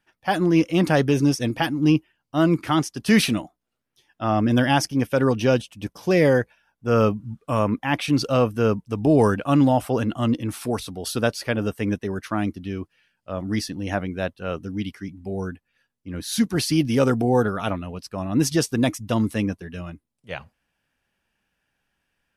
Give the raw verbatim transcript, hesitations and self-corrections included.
patently anti-business and patently unconstitutional. Um, and they're asking a federal judge to declare the um, actions of the, the board unlawful and unenforceable. So that's kind of the thing that they were trying to do um, recently, having that uh, the Reedy Creek board, you know, supersede the other board, or I don't know what's going on. This is just the next dumb thing that they're doing. Yeah.